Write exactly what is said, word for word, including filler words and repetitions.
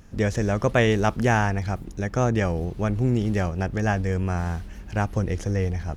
เดี๋ยวเสร็จแล้วก็ไปรับยานะครับแล้วก็เดี๋ยววันพรุ่งนี้เดี๋ยวนัดเวลาเดิมมารับผลเอ็กซเรย์นะครับ